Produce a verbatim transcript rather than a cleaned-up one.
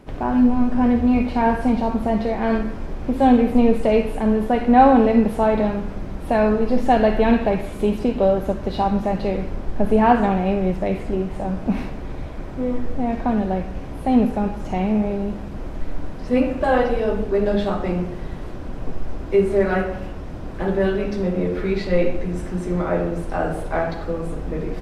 Ballymun, kind of near Charlestown Shopping Centre, and he's one of these new estates and there's like no one living beside him. So we just said like the only place he sees people is up the shopping centre because he has no neighbours basically. So yeah, yeah, kind of like same as going to town really. Do you think the idea of window shopping, is there like an ability to maybe appreciate these consumer items as articles of maybe